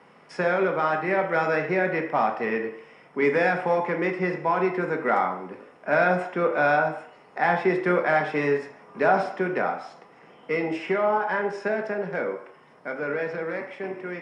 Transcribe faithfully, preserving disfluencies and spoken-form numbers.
soul of our dear brother here departed, we therefore commit his body to the ground, earth to earth, ashes to ashes, dust to dust, in sure and certain hope of the resurrection to